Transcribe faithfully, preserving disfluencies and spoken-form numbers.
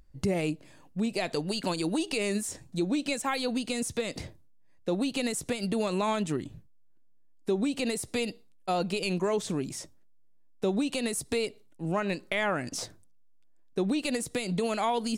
day, week after week. On your weekends, your weekends, how your weekend spent? The weekend is spent doing laundry. The weekend is spent uh, getting groceries. The weekend is spent running errands. The weekend is spent doing all these